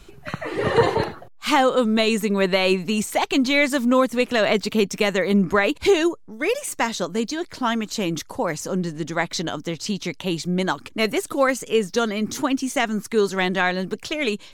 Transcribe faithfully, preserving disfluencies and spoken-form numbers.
How amazing were they? The second years of North Wicklow Educate Together in Bray, who, really special, they do a climate change course under the direction of their teacher Kate Minnock. Now this course is done in twenty-seven schools around Ireland, but clearly